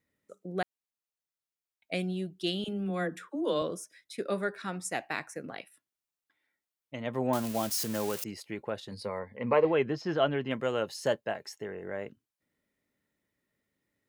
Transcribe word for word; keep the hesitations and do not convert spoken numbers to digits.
less, and you gain more tools to overcome setbacks in life. And everyone wants to know what these three questions are. And by the way, this is under the umbrella of setbacks theory, right?